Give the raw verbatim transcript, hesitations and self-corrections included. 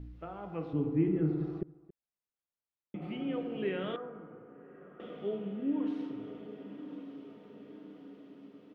Estava as ovelhas de seu e vinha um leão ou um urso.